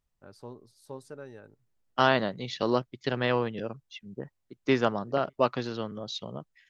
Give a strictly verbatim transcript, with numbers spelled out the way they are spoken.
Yani son, son senen yani. Aynen inşallah bitirmeye oynuyorum şimdi. Bittiği zaman da bakacağız ondan sonra.